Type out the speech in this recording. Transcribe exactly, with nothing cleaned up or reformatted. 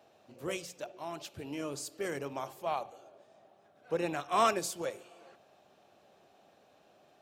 embrace the entrepreneurial spirit of my father, but in an honest way.